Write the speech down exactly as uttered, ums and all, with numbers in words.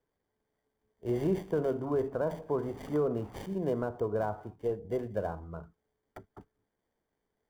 Esistono due trasposizioni cinematografiche del dramma.